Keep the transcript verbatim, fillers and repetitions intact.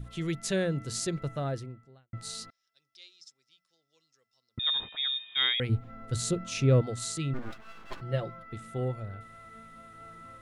He returned the sympathizing glance and gazed with equal wonder upon the Mary, for such she almost seemed, knelt before her.